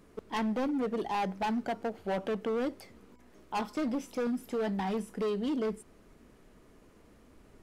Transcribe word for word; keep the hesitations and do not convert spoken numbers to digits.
and then we will add one cup of water to it. After this turns to a nice gravy, let's